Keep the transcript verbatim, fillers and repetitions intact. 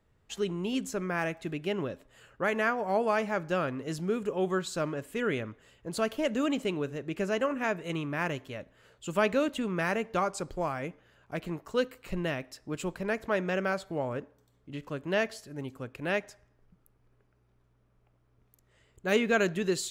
actually need some Matic to begin with. Right now, all I have done is moved over some Ethereum, and so I can't do anything with it because I don't have any Matic yet. So if I go to matic.supply, I can click connect, which will connect my MetaMask wallet. You just click next, and then you click connect. Now you got to do this